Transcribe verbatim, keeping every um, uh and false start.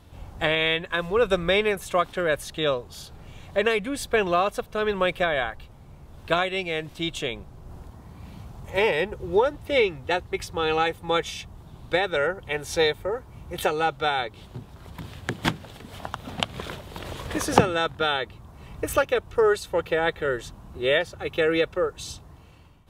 and I'm one of the main instructors at Skills. And I do spend lots of time in my kayak, guiding and teaching. And one thing that makes my life much better and safer, it's a lap bag. This is a lap bag. It's like a purse for kayakers. Yes, I carry a purse.